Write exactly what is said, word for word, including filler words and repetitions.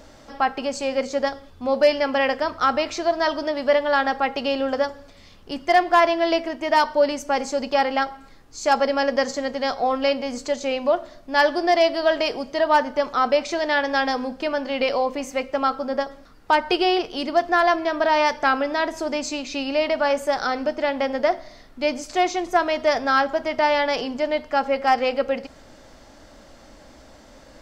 പട്ടിക ശേഖരിച്ചത്. മൊബൈൽ നമ്പറടക്കം അപേക്ഷകർ നൽകുന്ന വിവരങ്ങളാണ് പട്ടികയിലുള്ളത്. ഇത്തരം കാര്യങ്ങളിലെ കൃത്യത പോലീസ് പരിശോധിക്കാറില്ല. ശബരിമല ദർശനത്തിന് ഓൺലൈൻ രജിസ്റ്റർ ചെയ്യുമ്പോൾ നൽകുന്ന രേഖകളുടെ ഉത്തരവാദിത്തം അപേക്ഷകനാണെന്നാണ് മുഖ്യമന്ത്രിയുടെ ഓഫീസ് വ്യക്തമാക്കുന്നത്. പട്ടികയിൽ ഇരുപത്തിനാലാം നമ്പറായ തമിഴ്നാട് സ്വദേശി ഷീലയുടെ വയസ്സ് അൻപത്തിരണ്ട് എന്നത് രജിസ്ട്രേഷൻ സമയത്ത് നാൽപ്പത്തെട്ടായാണ് ഇന്റർനെറ്റ് കഫേക്കാർ രേഖപ്പെടുത്തി.